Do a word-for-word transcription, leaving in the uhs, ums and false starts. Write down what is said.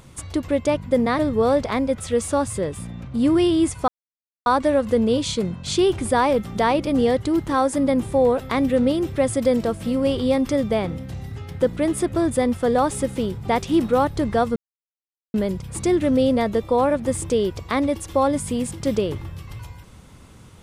to protect the natural world and its resources. U A E's father of the nation, Sheikh Zayed, died in year two thousand four and remained president of U A E until then. The principles and philosophy that he brought to government still remain at the core of the state and its policies today.